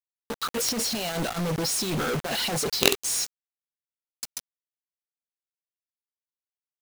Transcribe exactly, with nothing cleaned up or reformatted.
puts his hand on the receiver but hesitates.